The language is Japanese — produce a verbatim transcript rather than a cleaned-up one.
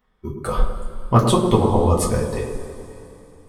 うか。まあちょっと魔法が使えて、